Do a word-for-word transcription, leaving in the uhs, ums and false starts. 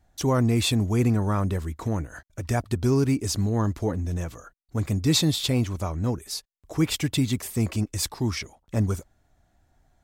To our nation waiting around every corner, adaptability is more important than ever. When conditions change without notice, quick strategic thinking is crucial. And with